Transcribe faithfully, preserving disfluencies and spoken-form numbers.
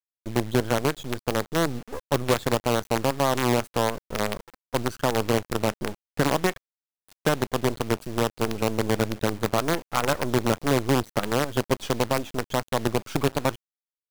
dzierżawie trzydziestoletniej odbyła się batalia sądowa, miasto odzyskało grunt prywatny. Ten obiekt, wtedy podjęto decyzję o tym, że on będzie rewitalizowany, ale on był w na tyle złym stanie, że potrzebowaliśmy czasu, aby go przygotować